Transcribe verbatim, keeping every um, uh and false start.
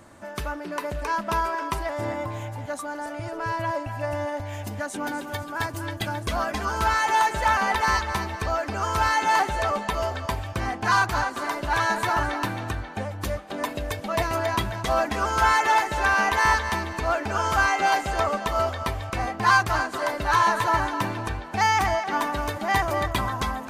For me, no they care about what I'm saying. You just wanna live my life, eh? You just wanna do my thing, cause oh, no, I don't shala. Oh, no, I don't so cool. And talk and say that's all. Oh, yeah, oh, yeah. Oh, no, I don't shala. Oh, no, I don't so cool. And talk and say that's all. Hey, oh, hey, oh,